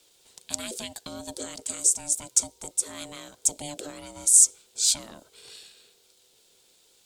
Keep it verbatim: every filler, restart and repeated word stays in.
And I thank all the podcasters that took the time out to be a part of this show.